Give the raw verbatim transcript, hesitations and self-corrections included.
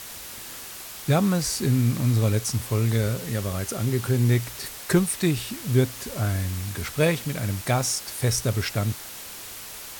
Wir haben es in unserer letzten Folge ja bereits angekündigt. Künftig wird ein Gespräch mit einem Gast fester Bestandteil